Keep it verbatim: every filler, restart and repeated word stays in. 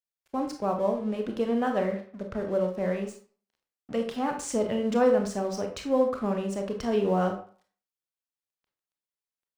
One squabble may begin another, the pert little fairies. They can't sit and enjoy themselves like two old cronies I could tell you of.